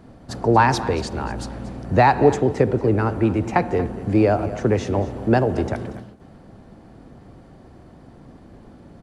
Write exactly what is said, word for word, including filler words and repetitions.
glass-based knives, that which will typically not be detected via a traditional metal detector.